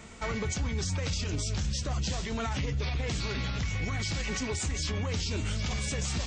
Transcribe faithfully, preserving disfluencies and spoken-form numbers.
In between the stations, start jogging when I hit the pavement. Ran straight into a situation. Pop said stop.